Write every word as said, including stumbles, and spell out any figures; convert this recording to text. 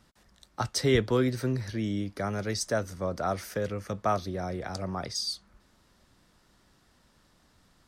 Atebwyd fy nghri gan yr Eisteddfod ar ffurf y bariau ar y maes.